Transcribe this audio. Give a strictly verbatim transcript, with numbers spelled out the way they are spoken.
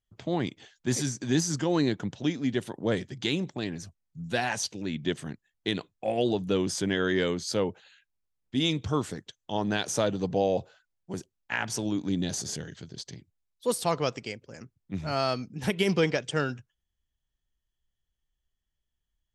point. This is this is going a completely different way. The game plan is vastly different in all of those scenarios. So being perfect on that side of the ball was absolutely necessary for this team. So let's talk about the game plan. Mm-hmm. Um, that game plan got turned